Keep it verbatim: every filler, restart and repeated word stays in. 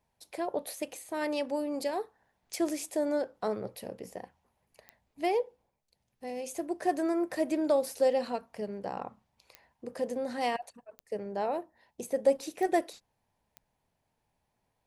dakika otuz sekiz saniye boyunca çalıştığını anlatıyor bize. Ve e, işte bu kadının kadim dostları hakkında, bu kadının hayatı hakkında işte dakika dakika